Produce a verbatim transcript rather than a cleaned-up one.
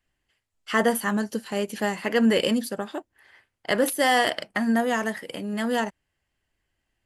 حدث عملته في حياتي فحاجة مضايقاني بصراحة. آه، بس آه، أنا ناوية على خ- يعني ناوية على